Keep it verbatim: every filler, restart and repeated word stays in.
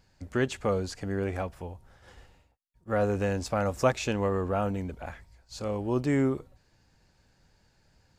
Bridge pose can be really helpful rather than spinal flexion where we're rounding the back. So we'll do